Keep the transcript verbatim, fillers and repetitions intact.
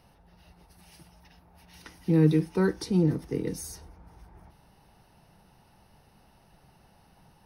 You're going to do thirteen of these.